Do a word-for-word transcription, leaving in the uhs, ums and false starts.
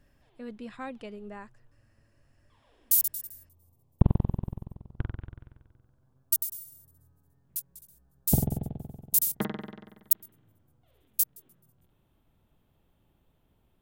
It would be hard getting back.